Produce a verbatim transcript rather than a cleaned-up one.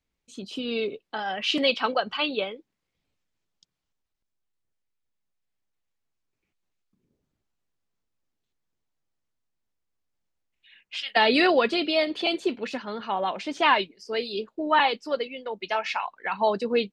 一起去呃室内场馆攀岩。是的，因为我这边天气不是很好，老是下雨，所以户外做的运动比较少，然后就会